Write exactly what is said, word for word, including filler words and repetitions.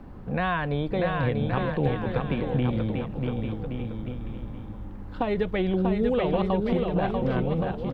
หน้านี้ก็ยังเห็นทำตัวปกติดีใครจะไปรู้หรอว่าเขาคิดแบบนั้น